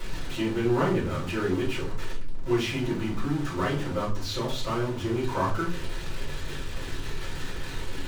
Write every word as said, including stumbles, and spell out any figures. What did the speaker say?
She had been right about Jerry Mitchell. Was she to be proved right about the self-styled Jimmy Crocker?